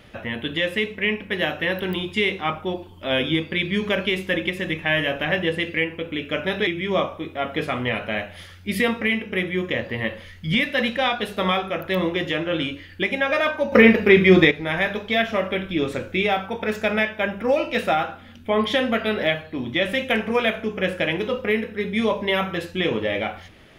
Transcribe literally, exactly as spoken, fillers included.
हैं। तो जैसे ही प्रिंट पे जाते हैं तो नीचे आपको ये प्रीव्यू करके इस तरीके से दिखाया जाता है। जैसे ही प्रिंट पे क्लिक करते हैं तो प्रीव्यू आपको आपके सामने आता है, इसे हम प्रिंट प्रीव्यू कहते हैं। ये तरीका आप इस्तेमाल करते होंगे जनरली, लेकिन अगर आपको प्रिंट प्रीव्यू देखना है तो क्या शॉर्टकट की हो सकती है, आपको प्रेस करना है कंट्रोल के साथ फंक्शन बटन एफ टू। जैसे कंट्रोल एफ टू प्रेस करेंगे तो प्रिंट प्रीव्यू अपने आप डिस्प्ले हो जाएगा।